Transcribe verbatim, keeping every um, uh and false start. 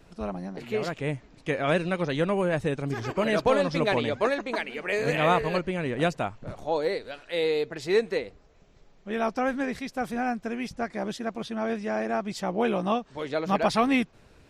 Toda la mañana. Es que ¿Y ahora es... qué? Es que, a ver, una cosa, yo no voy a hacer transmisión. ¿Se pone esto o no se lo pone? Pon el pinganillo. Venga, va, pongo el pinganillo, ya está. Joder, eh, presidente. Oye, la otra vez me dijiste al final de la entrevista que a ver si la próxima vez ya era bisabuelo, ¿no? Pues ya lo será. No ha pasado ni